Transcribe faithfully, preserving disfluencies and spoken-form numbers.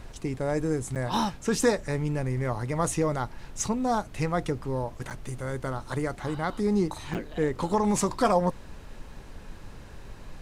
来ていただいてですね、そして、えー、みんなの夢を励ますようなそんなテーマ曲を歌っていただいたらありがたいなというふうに、えー、心の底から思って